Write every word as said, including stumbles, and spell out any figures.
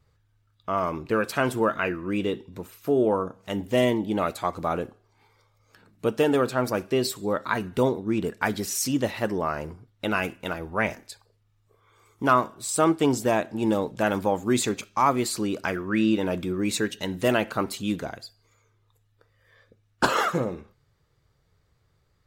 Um, there are times where I read it before and then, you know, I talk about it. But then there are times like this where I don't read it. I just see the headline and I and I rant. Now, some things that, you know, that involve research, obviously I read and I do research and then I come to you guys.